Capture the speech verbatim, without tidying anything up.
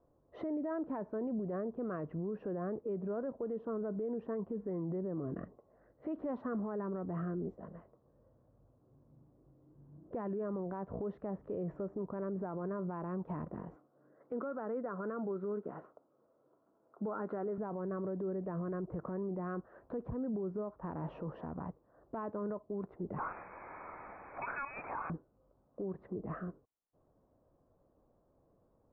شنیدم کسانی بودند که مجبور شدند ادرار خودشان را بنوشند که زنده بمانند. فکرش هم حالم را به هم میزند. گلویم انقدر خشک است که احساس میکنم زبانم ورم کرده است. انگار برای دهانم بزرگ است. با عجله زبانم را دور دهانم تکان میدهم تا کمی بزاق ترشح شود. بعد آن را قورت میدهم. قورت میدهم.